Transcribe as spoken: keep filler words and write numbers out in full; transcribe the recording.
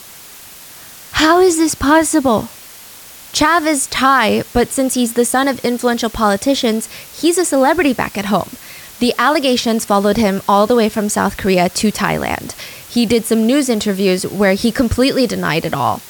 How is this possible? Chav is Thai, but since he's the son of influential politicians, he's a celebrity back at home. The allegations followed him all the way from South Korea to Thailand. He did some news interviews where he completely denied it all.